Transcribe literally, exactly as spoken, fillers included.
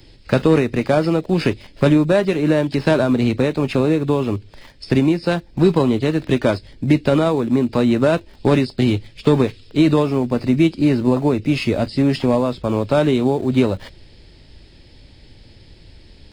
которые приказано кушать. Фалюбадир или амтисаль амрихи, поэтому человек должен стремиться выполнить этот приказ. Биттанауль мин таyyибат ва ризқихи, чтобы и должен употребить из благой пищи от Всевышнего Аллаха Субхану ва Тааля его удела.